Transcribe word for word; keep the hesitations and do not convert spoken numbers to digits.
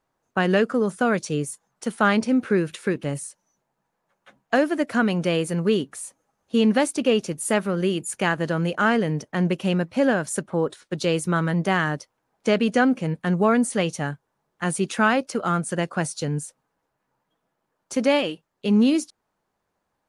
by local authorities to find him proved fruitless. Over the coming days and weeks, he investigated several leads gathered on the island and became a pillar of support for Jay's mum and dad, Debbie Duncan and Warren Slater, as he tried to answer their questions. Today, in News